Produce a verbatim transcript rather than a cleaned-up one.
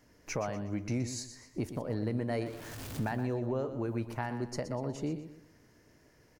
try and reduce, if not eliminate, manual work where we can with technology.